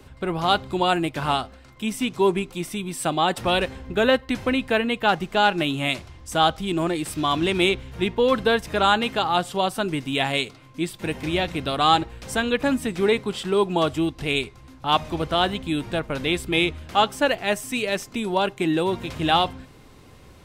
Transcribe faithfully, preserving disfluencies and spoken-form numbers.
प्रभात कुमार ने कहा, किसी को भी किसी भी समाज पर गलत टिप्पणी करने का अधिकार नहीं है। साथ ही इन्होंने इस मामले में रिपोर्ट दर्ज कराने का आश्वासन भी दिया है। इस प्रक्रिया के दौरान संगठन से जुड़े कुछ लोग मौजूद थे। आपको बता दें कि उत्तर प्रदेश में अक्सर एस सी एस टी वर्ग के लोगों के खिलाफ